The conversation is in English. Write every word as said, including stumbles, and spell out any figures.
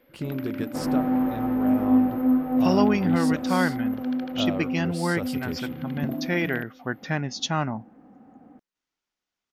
keen to get stuck in round. Following her retirement, she uh, began working as a commentator for Tennis Channel.